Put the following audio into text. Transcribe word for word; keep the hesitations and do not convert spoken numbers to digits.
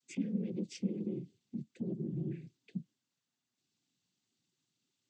fiamme di cieli intorno al letto.